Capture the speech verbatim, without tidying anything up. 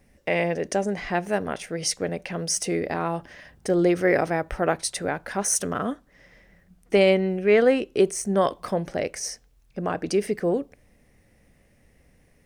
and it doesn't have that much risk when it comes to our delivery of our product to our customer, then really it's not complex. It might be difficult,